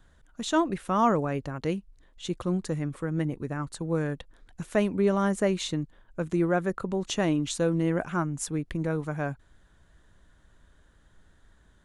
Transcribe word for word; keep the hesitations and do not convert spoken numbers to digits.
"I shan't be far away, Daddy." She clung to him for a minute without a word, a faint realisation of the irrevocable change so near at hand sweeping over her.